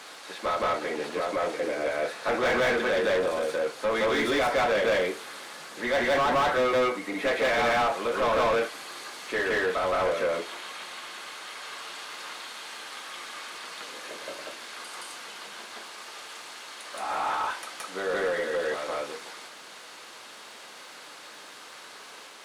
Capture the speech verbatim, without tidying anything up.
Just my, my opinion, just my opinion, guys. I'm glad, glad to today, though. So, so we at least got that day. If you got your micro, you can check it out, look on it. Cheers, cheers, my loud show. Ah, very, very, very pleasant.